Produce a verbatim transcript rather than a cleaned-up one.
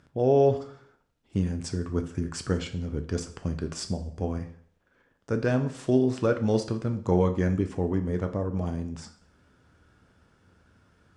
"Oh," he answered with the expression of a disappointed small boy, "the damn fools let most of them go again before we made up our minds."